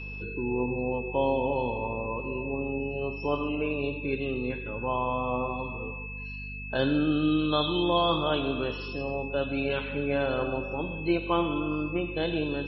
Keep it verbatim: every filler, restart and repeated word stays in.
وهو قائم يصلي في المحراب أن الله يبشرك بيحيى مصدقا بكلمة